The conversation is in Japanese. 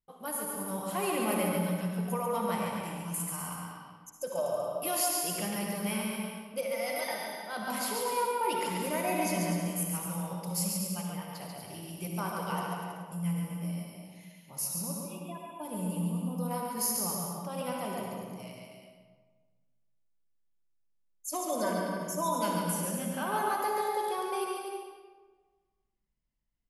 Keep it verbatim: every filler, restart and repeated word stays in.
まずこの入るまでのなんか心構えって言いますか、ちょっとこう、よしっていかないとね。で、まあ、まあ、場所もやっぱり限られるじゃないですか。もう都心とかになっちゃったり、デパートがあるになるので、まあ、その点やっぱり日本のドラッグストアは本当ありがたいと思って。そうなん、そうなんですよ。なんか、ああ、またなんかキャンペーン